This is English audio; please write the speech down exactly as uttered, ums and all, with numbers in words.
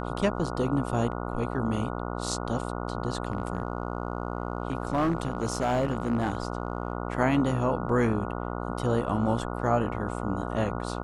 He kept his dignified Quaker mate stuffed to discomfort. He clung to the side of the nest, trying to help brood until he almost crowded her from the eggs.